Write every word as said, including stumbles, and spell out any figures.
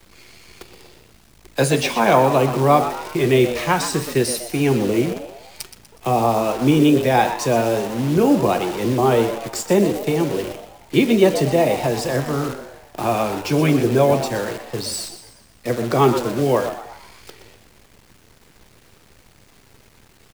As a child, I grew up in a pacifist family, uh, meaning that uh, nobody in my extended family, even yet today, has ever uh, joined the military, has ever gone to war.